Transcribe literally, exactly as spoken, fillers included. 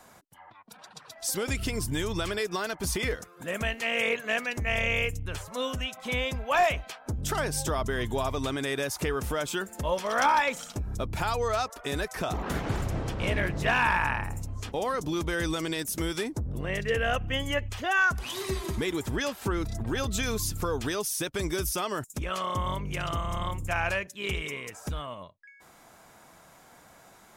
Smoothie King's new lemonade lineup is here. Lemonade, lemonade, the Smoothie King way. Try a strawberry guava lemonade S K refresher. Over ice. A power up in a cup. Energize. Or a blueberry lemonade smoothie. Blend it up in your cup. Made with real fruit, real juice for a real sipping good summer. Yum, yum, gotta get some.